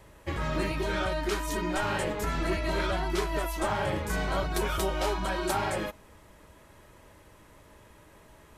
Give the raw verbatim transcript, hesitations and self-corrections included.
We gon' have good tonight. We gon' have good, that's right. I'm good for all my life.